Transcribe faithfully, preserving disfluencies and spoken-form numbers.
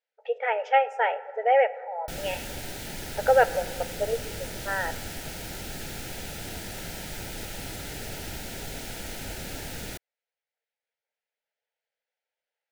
พริกไทยใช่ใส่มันจะได้แบบหอมไงแล้วก็แบบลงแบบจะไม่ติดรสชาติ